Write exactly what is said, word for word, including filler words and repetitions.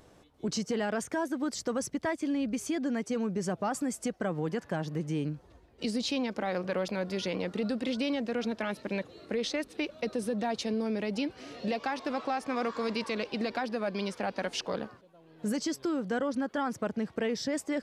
Учителя рассказывают, что воспитательные беседы на тему безопасности проводят каждый день. Изучение правил дорожного движения, предупреждение дорожно-транспортных происшествий – это задача номер один для каждого классного руководителя и для каждого администратора в школе. Зачастую в дорожно-транспортных происшествиях